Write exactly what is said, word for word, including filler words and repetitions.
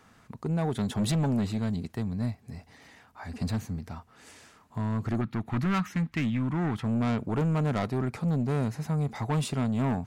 뭐 끝나고 저는 점심 먹는 시간이기 때문에 네, 아, 괜찮습니다. 어, 그리고 또 고등학생 때 이후로 정말 오랜만에 라디오를 켰는데 세상에 박원 씨라니요.